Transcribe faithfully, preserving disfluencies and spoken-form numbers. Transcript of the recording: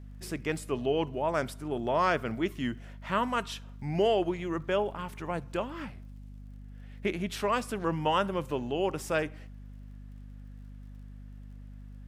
this against the Lord while I'm still alive and with you, how much more will you rebel after I die? He, he tries to remind them of the law, to say,